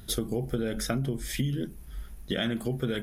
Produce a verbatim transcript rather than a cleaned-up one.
zur Gruppe der Xanthophylle, die eine Gruppe der